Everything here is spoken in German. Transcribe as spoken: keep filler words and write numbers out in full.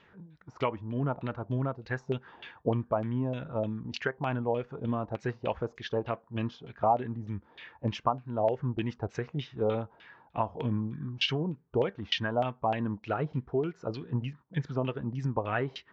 ist, glaube ich, einen Monat, anderthalb Monate teste und bei mir, ähm, ich track meine Läufe immer, tatsächlich auch festgestellt habe, Mensch, gerade in diesem entspannten Laufen bin ich tatsächlich äh, auch ähm, schon deutlich schneller bei einem gleichen Puls, also in die, insbesondere in diesem Bereich